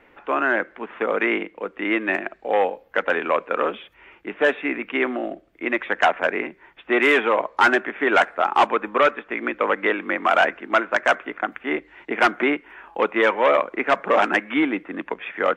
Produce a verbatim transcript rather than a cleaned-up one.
αυτόν που θεωρεί ότι είναι ο καταλληλότερος. Η θέση δική μου είναι ξεκάθαρη. Στηρίζω ανεπιφύλακτα από την πρώτη στιγμή το Βαγγέλη Μεϊμαράκη. Μάλιστα κάποιοι είχαν πει, είχαν πει ότι εγώ είχα προαναγγείλει την υποψηφιότητα